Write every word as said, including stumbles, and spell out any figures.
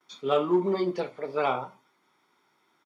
L'alumne interpretarà